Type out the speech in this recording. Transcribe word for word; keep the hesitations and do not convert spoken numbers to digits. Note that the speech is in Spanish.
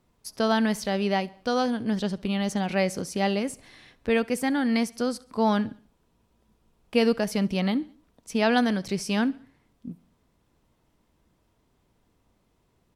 toda nuestra vida y todas nuestras opiniones en las redes sociales, pero que sean honestos con qué educación tienen. Si hablan de nutrición,